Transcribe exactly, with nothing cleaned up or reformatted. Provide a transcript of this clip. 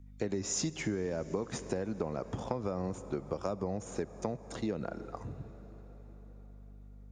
Elle est située à Boxtel dans la province de Brabant-Septentrional.